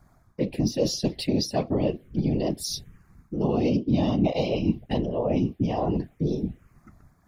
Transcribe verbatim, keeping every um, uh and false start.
It consists of two separate units, Loy Yang A and Loy Yang B.